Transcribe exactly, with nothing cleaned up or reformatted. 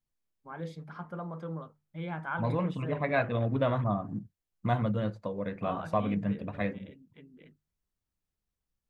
معلش انت حتى لما تمرض هي ما هتعالجك اظنش ان دي ازاي؟ حاجه هتبقى موجوده مهما مهما الدنيا تطورت. لا لا، اه صعب اكيد جدا تبقى ال حاجه ال دي. ال ال